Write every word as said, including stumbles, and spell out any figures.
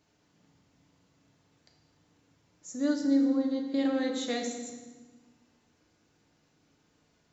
звездные войны первая часть